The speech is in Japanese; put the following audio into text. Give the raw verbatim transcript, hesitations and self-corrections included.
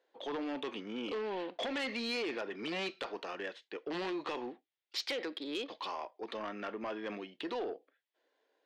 子供の時に、うん、コメディ映画で見に行ったことあるやつって思い浮かぶ？ちっちゃい時？とか、大人になるまででもいいけど、